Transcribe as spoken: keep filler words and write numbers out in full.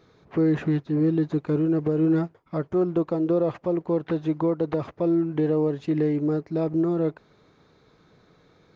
پوه شوې چې ویلې چې کارونه بارونه ټول دوکاندار خپل کور ته چې ګوډه د خپل ډیرورچي لې مطلب نور